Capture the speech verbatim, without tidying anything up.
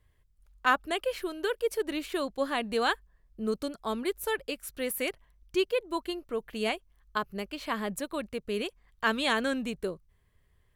আপনাকে সুন্দর কিছু দৃশ্য উপহার দেওয়া নতুন 'অমৃতসর এক্সপ্রেস'এর টিকিট বুকিং প্রক্রিয়ায় আপনাকে সাহায্য করতে পেরে আমি আনন্দিত।